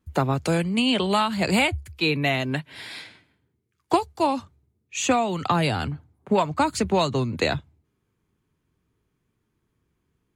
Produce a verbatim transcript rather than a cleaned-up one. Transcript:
mahtava, toi on niin lahja. Hetkinen. Koko shown ajan, huom, kaksi ja puoli tuntia.